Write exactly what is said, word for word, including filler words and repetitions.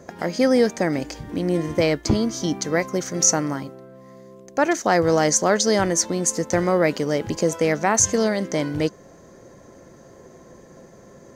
are heliothermic, meaning that they obtain heat directly from sunlight. The butterfly relies largely on its wings to thermoregulate because they are vascular and thin, making